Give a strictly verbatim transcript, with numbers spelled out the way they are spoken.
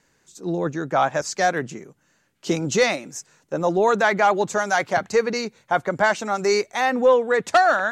The Lord your God hath scattered you. King James, then the Lord thy God will turn thy captivity, have compassion on thee, and will return